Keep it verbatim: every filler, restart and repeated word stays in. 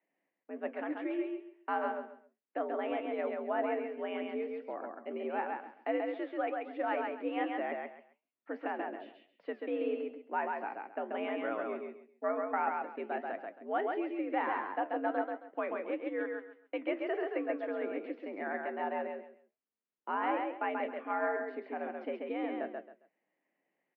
was the country of the land, you know, what is land used for in the U S? And it's just like gigantic percentage to feed livestock. The land really? you grow crops to feed livestock. Once you see that, that's another point. If you're, it gets to the thing that's really interesting, Eric, and that is, I find it hard to kind of take in that